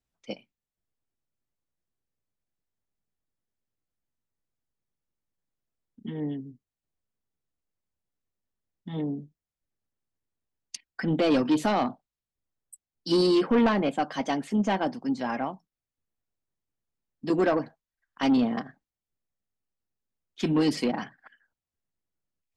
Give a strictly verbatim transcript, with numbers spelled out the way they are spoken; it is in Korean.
네. 음, 음. 근데 여기서 이 혼란에서 가장 승자가 누군 줄 알아? 누구라고? 아니야. 김문수야.